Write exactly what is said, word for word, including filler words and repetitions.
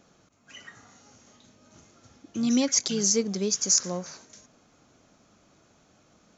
немецкий язык двести слов